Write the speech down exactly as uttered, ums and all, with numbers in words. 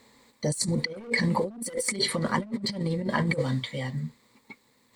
Das Modell kann grundsätzlich von allen Unternehmen angewandt werden.